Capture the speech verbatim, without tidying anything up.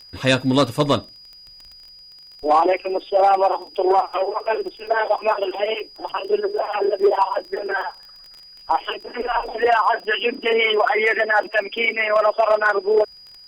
حياكم الله، تفضل. وعليكم السلام ورحمة الله وبركاته. بسم الله الرحمن الرحيم. الحمد لله الذي أعزنا الحمد لله الذي أعز جنده وأيدنا بتمكينه ونصرنا بقوته